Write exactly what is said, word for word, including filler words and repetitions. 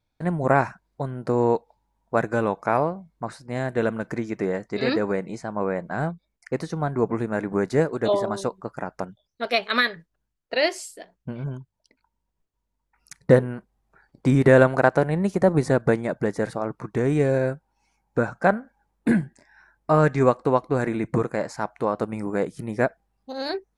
Ini murah untuk warga lokal, maksudnya dalam negeri gitu ya. Jadi Hmm? ada W N I sama W N A. Itu cuma dua puluh lima ribu aja udah bisa Oh, masuk ke keraton. oke, aman. Terus, Mm-mm. Dan di dalam keraton ini kita bisa banyak belajar soal budaya. Bahkan eh, di waktu-waktu hari libur kayak Sabtu atau Minggu kayak gini, Kak. hmm?